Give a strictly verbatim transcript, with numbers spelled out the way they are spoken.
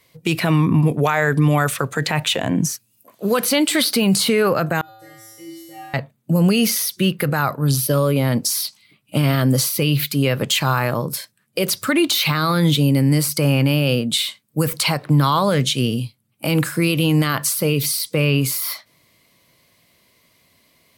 become wired more for protections. What's interesting, too, about this is that when we speak about resilience and the safety of a child, it's pretty challenging in this day and age with technology and creating that safe space.